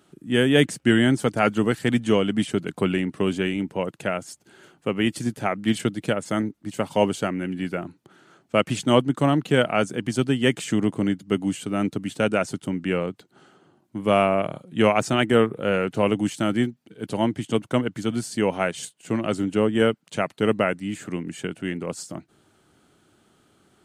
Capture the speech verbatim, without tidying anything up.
یه یه اکسپریانس و تجربه خیلی جالبی شده کل این پروژه، این پادکست، و به یه چیزی تبدیل شده که اصلا هیچ وقت خوابش هم نمیدیدم و پیشنهاد میکنم که از اپیزود یک شروع کنید به گوش دادن تا بیشتر دستتون بیاد. و یا اصلا اگر تا حالا گوش ندید اتفاقا پیشنهاد میکنم اپیزود سی و هشت، چون از اونجا یه چپتر بعدی شروع میشه توی این داستان.